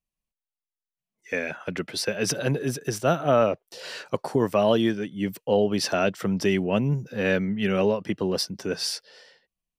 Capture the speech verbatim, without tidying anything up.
Yeah, one hundred percent. Is and is is that a a core value that you've always had from day one? Um, you know, a lot of people listen to this